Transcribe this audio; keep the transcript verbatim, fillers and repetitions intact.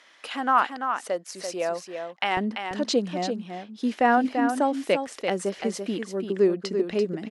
Cannot, cannot, said Soussio, and, and touching, touching him, him, he found he himself fixed as if his feet were glued to the pavement.